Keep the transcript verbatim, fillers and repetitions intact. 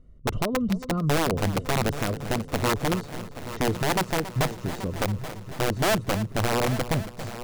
But Holland has done more than defend herself against the Hawkers. She has made herself mistress of them, or has used them for her own defence.